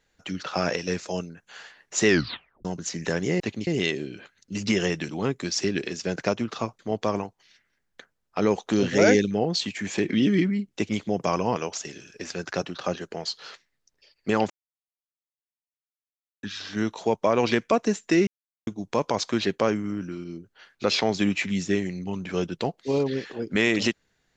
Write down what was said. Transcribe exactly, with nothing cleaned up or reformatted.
Ultra et l'iPhone, c'est eux. Semble c'est le dernier technique. Et, euh, il dirait de loin que c'est le S vingt-quatre Ultra, en parlant. Alors que C'est vrai? réellement, si tu fais, oui, oui, oui, techniquement parlant, alors c'est le S vingt-quatre Ultra, je pense. Mais en fait, je crois pas. Alors, je l'ai pas testé ou pas parce que j'ai pas eu le, la chance de l'utiliser une bonne durée de temps. Ouais, ouais, ouais, Mais j'ai d'accord.